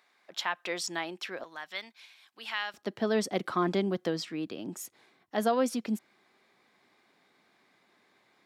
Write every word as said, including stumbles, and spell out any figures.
chapters nine through eleven, we have the Pillars Ed Condon with those readings. As always, you can